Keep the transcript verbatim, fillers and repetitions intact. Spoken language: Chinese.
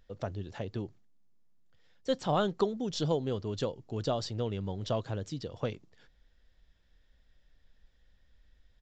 反对的态度。在草案公布之后没有多久，国教行动联盟召开了记者会。